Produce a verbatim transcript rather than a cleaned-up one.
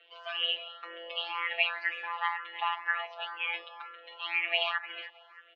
There was a full-on fun-rose weekend, and we happened to